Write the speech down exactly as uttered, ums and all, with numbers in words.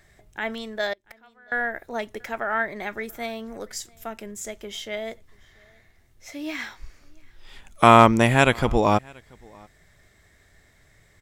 I mean, the cover, like, the cover art and everything looks fucking sick as shit. So, yeah. Um, they had a couple of...